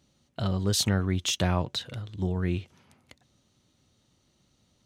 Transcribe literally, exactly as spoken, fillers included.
a listener reached out, uh, Lori,